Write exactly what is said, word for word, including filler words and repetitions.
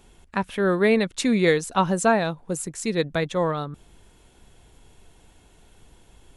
After a reign of two years, Ahaziah was succeeded by Joram.